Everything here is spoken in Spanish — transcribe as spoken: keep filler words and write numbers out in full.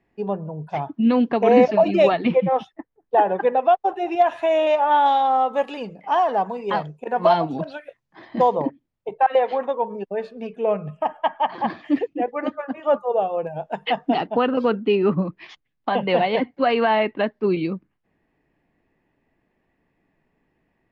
nunca. Nunca, porque eh, son oye, iguales. Que nos, claro, que nos vamos de viaje a Berlín. ¡Hala! Muy bien. Ah, que nos vamos. vamos. Todo. Está de acuerdo conmigo, es mi clon. De acuerdo conmigo todo ahora. De acuerdo contigo. Donde vayas tú, ahí va detrás tuyo.